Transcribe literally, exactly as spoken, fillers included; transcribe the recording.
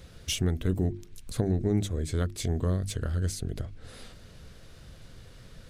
주시면 되고 선곡은 저희 제작진과 제가 하겠습니다.